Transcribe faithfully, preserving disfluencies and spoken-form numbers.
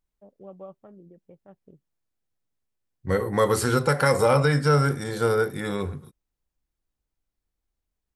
uma boa família, eu penso assim. Mas, mas você já está casada e já, e já e o-